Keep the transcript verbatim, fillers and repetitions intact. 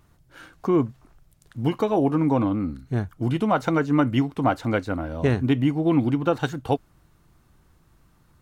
그 물가가 오르는 거는 예. 우리도 마찬가지지만 미국도 마찬가지잖아요. 그런데 예. 미국은 우리보다 사실 더